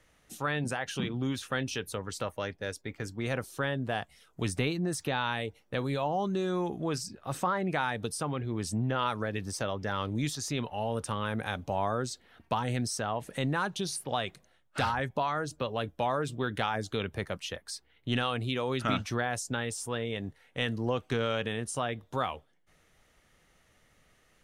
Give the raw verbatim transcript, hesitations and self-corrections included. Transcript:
friends actually lose friendships over stuff like this, because we had a friend that was dating this guy that we all knew was a fine guy, but someone who was not ready to settle down. We used to see him all the time at bars by himself, and not just like dive bars, but like bars where guys go to pick up chicks, you know, and he'd always huh. be dressed nicely and, and look good. And it's like, bro,